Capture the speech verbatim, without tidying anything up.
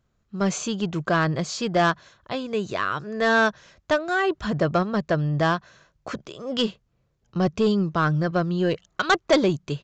ꯃꯁꯤꯒꯤ ꯗꯨꯀꯥꯟ ꯑꯁꯤꯗ ꯑꯩꯅ ꯌꯥꯝꯅ ꯇꯉꯥꯏꯐꯗꯕ ꯃꯇꯝꯗ ꯈꯨꯗꯤꯡꯒꯤ ꯃꯇꯦꯡ ꯄꯥꯡꯅꯕ ꯃꯤꯑꯣꯏ ꯑꯃꯠꯇ ꯂꯩꯇꯦ꯫